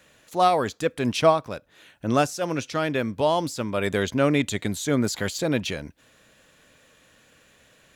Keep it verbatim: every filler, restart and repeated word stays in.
flowers dipped in chocolate. Unless someone is trying to embalm somebody, there is no need to consume this carcinogen.